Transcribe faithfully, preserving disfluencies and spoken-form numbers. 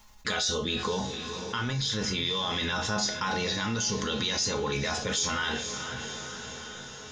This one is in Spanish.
Caso Vico, Amex recibió amenazas arriesgando su propia seguridad personal.